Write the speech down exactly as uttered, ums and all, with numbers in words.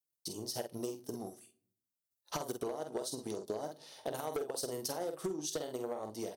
Scenes had made the movie. How the blood wasn't real blood, and how there was an entire crew standing around the